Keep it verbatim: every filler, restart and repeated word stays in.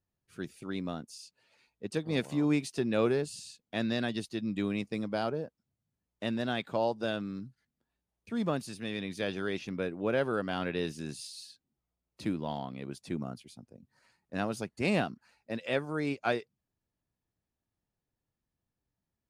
for three months. It took me oh, a few wow. weeks to notice, and then I just didn't do anything about it. And then I called them. Three months is maybe an exaggeration, but whatever amount it is is too long. It was two months or something. And I was like, damn. And every I